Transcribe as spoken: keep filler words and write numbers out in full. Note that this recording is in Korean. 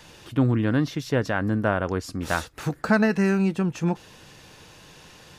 기동훈련은 실시하지 않는다라고 했습니다. 북한의 대응이 좀 주목